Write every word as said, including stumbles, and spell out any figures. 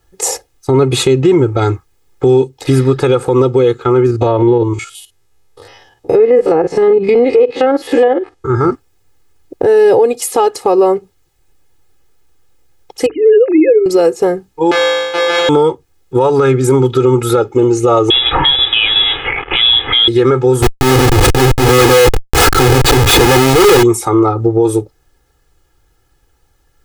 Sana bir şey diyeyim mi ben? Bu biz bu telefonla bu ekrana biz bağımlı olmuşuz. Öyle zaten. Günlük ekran süren Hı-hı. E, on iki saat falan. sekiz uyuyorum zaten. O mu? Vallahi bizim bu durumu düzeltmemiz lazım. Yeme bozukluğu böyle sıkıntı bir şeyler yiyor ya insanlar, bu bozuk.